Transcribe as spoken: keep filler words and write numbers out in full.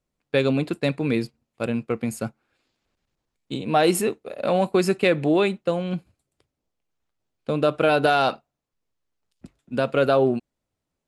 Pega muito tempo mesmo, parando pra pensar. E, mas é uma coisa que é boa, então, então dá pra dar, dá pra dar o